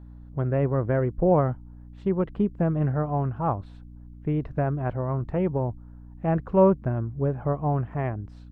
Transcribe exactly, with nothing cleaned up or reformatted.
When they were very poor, she would keep them in her own house, feed them at her own table, and clothe them with her own hands.